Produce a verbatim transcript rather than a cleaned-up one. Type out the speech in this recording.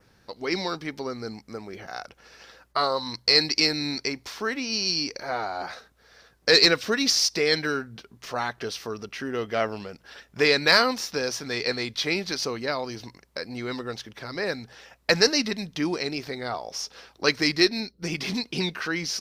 way more people in than than we had, um, and in a pretty uh, in a pretty standard practice for the Trudeau government, they announced this and they and they changed it so yeah, all these new immigrants could come in, and then they didn't do anything else. Like they didn't they didn't increase